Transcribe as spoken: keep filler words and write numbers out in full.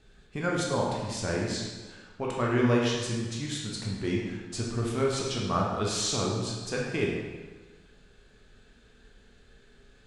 He knows not, he says, what my relations' inducements can be to prefer such a man as Soames to him.